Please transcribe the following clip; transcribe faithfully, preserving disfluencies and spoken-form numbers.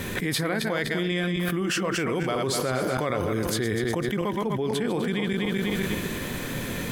এছাড়া কয়েক million flu শটেরও ব্যবস্থা করা হয়েছে। কর্তৃপক্ষ বলছে অতিরিক্ত